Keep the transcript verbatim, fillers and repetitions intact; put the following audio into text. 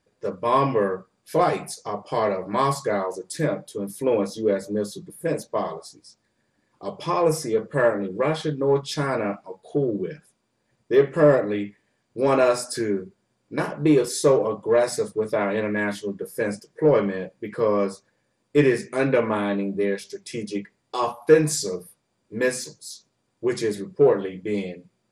the bomber flights are part of Moscow's attempt to influence U S missile defense policies, a policy apparently Russia nor China are cool with. They apparently want us to not be so aggressive with our international defense deployment because it is undermining their strategic offensive missiles, which is reportedly being